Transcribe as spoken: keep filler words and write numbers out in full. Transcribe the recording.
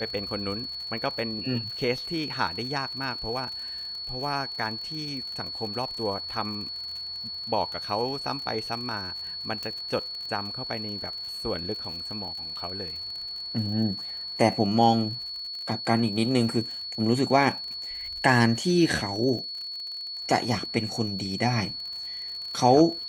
ไปเป็นคนนู้นมันก็เป็นเคสที่หาได้ยากมากเพราะว่าเพราะว่าการที่สังคมรอบตัวทำบอกกับเขาซ้ำไปซ้ำมามันจะจดจำเข้าไปในแบบส่วนลึกของสมองของเขาเลยอืมแต่ผมมองกลับกันอีกนิดนึงคือผมรู้สึกว่าการที่เขาจะอยากเป็นคนดีได้เขา